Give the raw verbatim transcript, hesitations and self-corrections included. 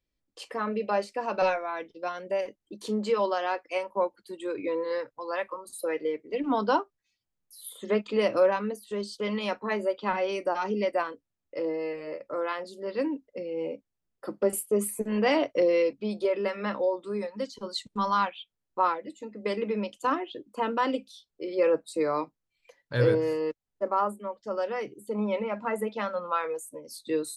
çıkan bir başka haber vardı. Ben de ikinci olarak en korkutucu yönü olarak onu söyleyebilirim. O da sürekli öğrenme süreçlerine yapay zekayı dahil eden e, öğrencilerin e, kapasitesinde e, bir gerileme olduğu yönünde çalışmalar vardı. Çünkü belli bir miktar tembellik yaratıyor. Evet. E, işte bazı noktalara senin yerine yapay zekanın varmasını istiyorsun.